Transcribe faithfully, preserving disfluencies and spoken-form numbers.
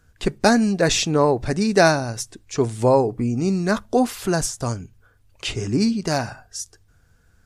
که بندش ناپدید است چو وابینی، نه قفل است آن کلید است.